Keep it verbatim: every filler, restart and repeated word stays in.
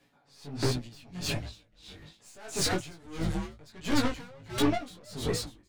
C'est une bonne vision. C'est ce que Dieu veut. Parce que Dieu veut que tout le monde soit sauvé.